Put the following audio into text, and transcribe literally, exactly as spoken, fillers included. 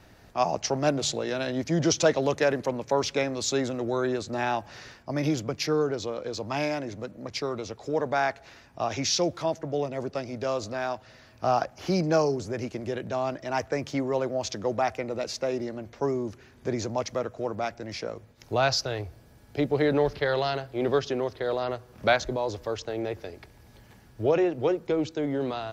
Oh, tremendously. And if you just take a look at him from the first game of the season to where he is now, I mean, he's matured as a, as a man. He's matured as a quarterback. Uh, he's so comfortable in everything he does now. Uh, he knows that he can get it done, and I think he really wants to go back into that stadium and prove that he's a much better quarterback than he showed. Last thing, people here in North Carolina, University of North Carolina, basketball is the first thing they think. What is, what goes through your mind